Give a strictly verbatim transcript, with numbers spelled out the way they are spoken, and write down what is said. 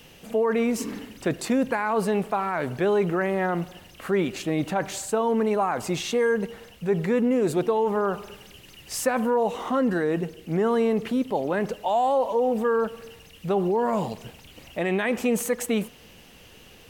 forties to two thousand five, Billy Graham preached, and he touched so many lives. He shared the good news with over several hundred million people, went all over the world. And in nineteen sixty,